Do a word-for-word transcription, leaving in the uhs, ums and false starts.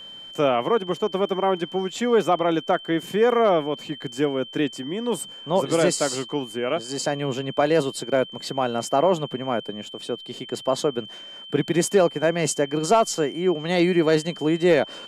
Вроде бы что-то в этом раунде получилось. Забрали Така и Фера. Вот Хика делает третий минус. Но забирает здесь, также Колдзера. Здесь они уже не полезут, сыграют максимально осторожно. Понимают они, что все-таки Хика способен при перестрелке на месте огрызаться. И у меня, Юрий, возникла идея.